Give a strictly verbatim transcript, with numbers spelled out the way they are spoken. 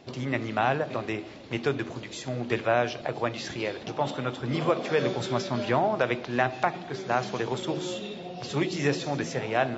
protéines animales dans des méthodes de production ou d'élevage agro-industriel. Je pense que notre niveau actuel de consommation de viande, avec l'impact que cela a sur les ressources, sur l'utilisation des céréales,